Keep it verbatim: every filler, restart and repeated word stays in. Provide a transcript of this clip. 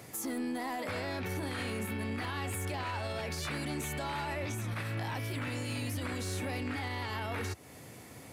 Tonight airplanes in the night sky like shooting stars. I could really use a wish right now.